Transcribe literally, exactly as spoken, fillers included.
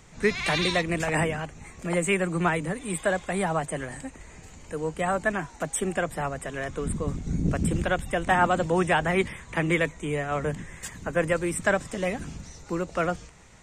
फिर ठंडी लगने लगा है यार। मैं जैसे इधर घुमा, इधर इस तरफ का ही हवा चल रहा है, तो वो क्या होता है ना, पश्चिम तरफ से हवा चल रहा है, तो उसको पश्चिम तरफ से चलता है हवा तो बहुत ज़्यादा ही ठंडी लगती है। और अगर जब इस तरफ चलेगा, पूर्व तरफ